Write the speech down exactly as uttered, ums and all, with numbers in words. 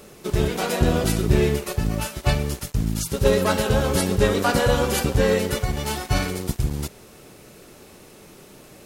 Estudei maneirão, estudei. Estudei maneirão, estudei maneirão, estudei.